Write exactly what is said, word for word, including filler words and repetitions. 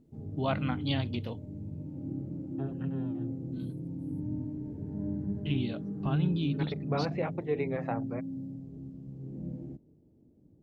warnanya gitu. Hmm. Iya, paling gitu. Menarik banget sih, aku jadi nggak sabar.